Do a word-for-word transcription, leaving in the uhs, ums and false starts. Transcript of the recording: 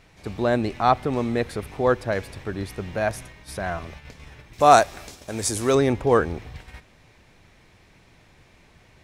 to blend the optimum mix of chord types to produce the best sound. But, and this is really important,